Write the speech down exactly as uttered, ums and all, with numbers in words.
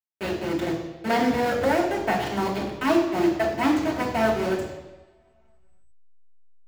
agent, lender, or professional is I point that wants to help our real estate